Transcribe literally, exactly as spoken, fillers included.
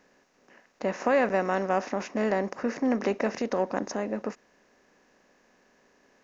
Der Feuerwehrmann warf noch schnell einen prüfenden Blick auf die Druckanzeige, bevor